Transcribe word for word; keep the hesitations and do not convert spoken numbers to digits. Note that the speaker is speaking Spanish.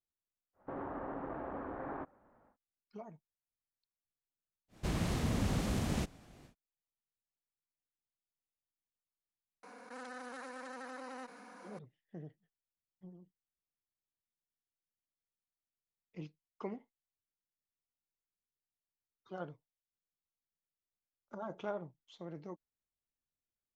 Claro. Claro. Ujú. ¿El cómo? Claro. Ah, claro, sobre todo.